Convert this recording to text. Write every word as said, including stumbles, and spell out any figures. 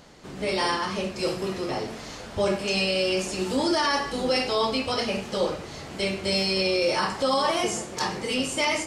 de la gestión cultural, porque sin duda tuve todo tipo de gestor, desde actores, actrices,